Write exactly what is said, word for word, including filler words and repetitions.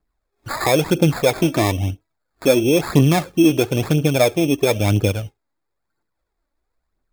خالصتاً سیاسی کام ہیں، کیا یہ سنہ کی ڈیفینیشن کے اندر آتے ہیں جو کہ آپ بیان کر رہے ہیں؟